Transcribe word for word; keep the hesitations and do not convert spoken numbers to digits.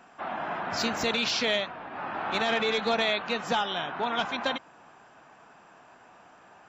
Si inserisce in area di rigore Ghezzal, buona la finta di